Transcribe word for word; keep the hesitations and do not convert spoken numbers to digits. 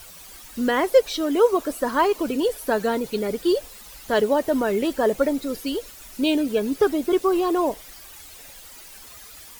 Magic షోలో ఒక సహాయకుడిని సగానికి నరికి, తరువాత మళ్ళీ కలపడం చూసి నేను ఎంత బెదిరిపోయానో.